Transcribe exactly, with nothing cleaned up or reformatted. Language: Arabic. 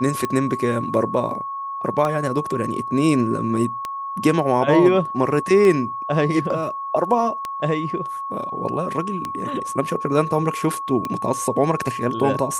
اتنين في اتنين بكام؟ بأربعة. أربعة يعني يا دكتور، يعني اتنين لما يتجمعوا مع بعض ايوه مرتين ايوه يبقى أربعة. ايوه. آه، والله الراجل يعني إسلام شاطر ده، أنت عمرك شفته متعصب؟ عمرك تخيلته هو لا، متعصب؟